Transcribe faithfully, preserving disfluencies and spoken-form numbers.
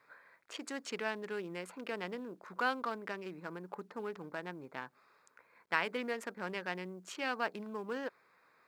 치주 질환으로 인해 생겨나는 구강 건강의 위험은 고통을 동반합니다. 나이 들면서 변해가는 치아와 잇몸을